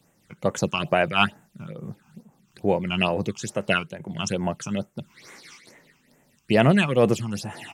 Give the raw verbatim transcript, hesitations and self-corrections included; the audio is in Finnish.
kaksisataa päivää huomenna nauhoituksista täyteen, kun mä oon sen maksanut. Pienoinen odotus on se